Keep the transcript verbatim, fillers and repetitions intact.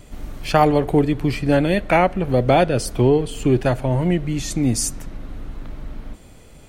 شلوار کردی پوشیدنهای قبل و بعد از تو سوء تفاهمی بیش نیست.